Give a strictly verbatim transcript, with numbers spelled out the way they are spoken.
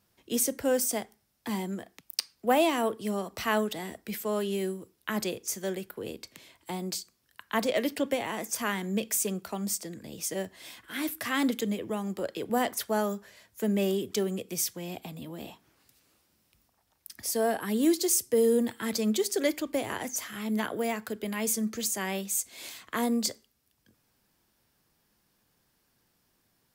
You're supposed to um, weigh out your powder before you add it to the liquid and add it a little bit at a time, mixing constantly. So I've kind of done it wrong, but it worked well for me doing it this way anyway. So I used a spoon, adding just a little bit at a time. That way I could be nice and precise. And